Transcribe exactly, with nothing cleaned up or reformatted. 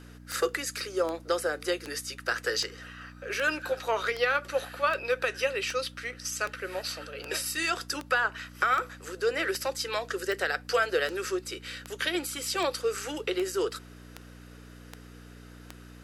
Focus client dans un diagnostic partagé. Je ne comprends rien. Pourquoi ne pas dire les choses plus simplement, Sandrine? Surtout pas. un. Vous donnez le sentiment que vous êtes à la pointe de la nouveauté. Vous créez une scission entre vous et les autres.